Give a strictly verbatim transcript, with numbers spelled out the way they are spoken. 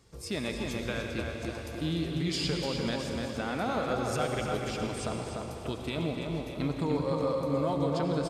Cijene gledati i više od mjesec dana, Zagrebu ćemo samo tu temu, ima tu mnogo o čemu da